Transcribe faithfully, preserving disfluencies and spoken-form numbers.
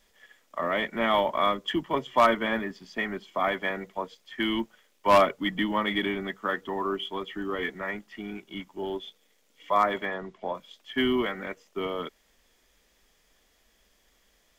All right, now uh, two plus five n is the same as five n plus two, but we do want to get it in the correct order, so let's rewrite it. nineteen equals five n plus two, and that's the